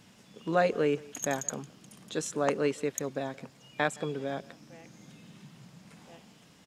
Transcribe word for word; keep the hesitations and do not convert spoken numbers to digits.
Lightly back them. Just lightly, see if he'll back. Ask him to back.